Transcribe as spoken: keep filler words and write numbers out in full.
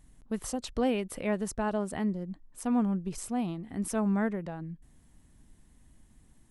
With such blades, ere this battle is ended, someone would be slain, and so murder done.